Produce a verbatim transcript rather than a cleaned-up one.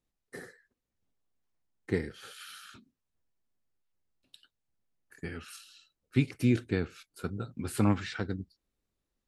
كاف. كاف. في كتير كاف تصدق، بس انا مفيش حاجه دي.